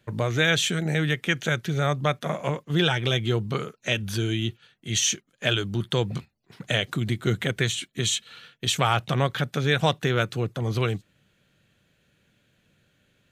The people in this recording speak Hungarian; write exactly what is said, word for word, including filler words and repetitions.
Az elsőnél ugye kétezer-tizenhatban a világ legjobb edzői is előbb-utóbb elküldik őket, és, és, és váltanak. Hát azért hat évet voltam az olimpián.